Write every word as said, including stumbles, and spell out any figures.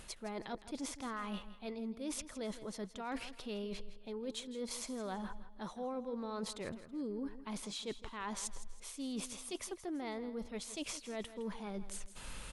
ran up to the sky, and in this cliff was a dark cave in which lived Scylla, a horrible monster who, as the ship passed, seized six of the men with her six dreadful heads.